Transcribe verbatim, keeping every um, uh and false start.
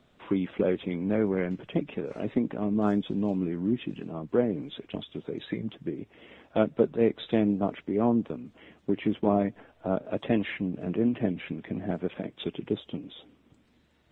free-floating nowhere in particular. I think our minds are normally rooted in our brains, just as they seem to be, uh, but they extend much beyond them, which is why uh, attention and intention can have effects at a distance.